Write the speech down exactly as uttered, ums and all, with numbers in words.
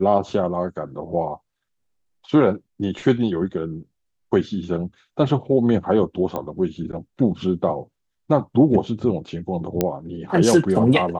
拉下拉杆的话，虽然你确定有一个人会牺牲，但是后面还有多少人会牺牲不知道。那如果是这种情况的话，你还要不要拉拉